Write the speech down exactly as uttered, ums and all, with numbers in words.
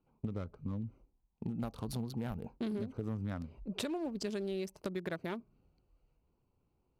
No tak, no. Nadchodzą zmiany. Mhm. Nadchodzą zmiany. Czemu mówicie, że nie jest to biografia?